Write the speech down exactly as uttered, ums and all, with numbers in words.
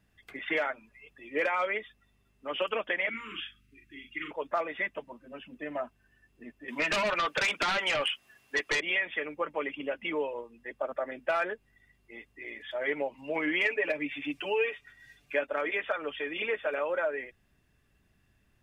que sean este, graves. Nosotros tenemos, este, quiero contarles esto porque no es un tema este, menor, ¿no? treinta años de experiencia en un cuerpo legislativo departamental. Este, sabemos muy bien de las vicisitudes que atraviesan los ediles a la hora de